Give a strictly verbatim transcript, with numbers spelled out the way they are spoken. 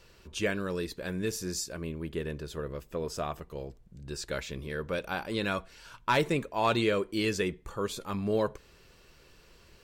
generally, and this is, I mean, we get into sort of a philosophical discussion here, but I, you know, I think audio is a person, a more